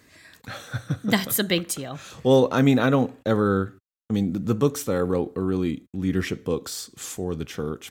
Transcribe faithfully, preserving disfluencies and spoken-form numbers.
That's a big deal. Well, I mean, I don't ever, I mean, the, the books that I wrote are really leadership books for the church,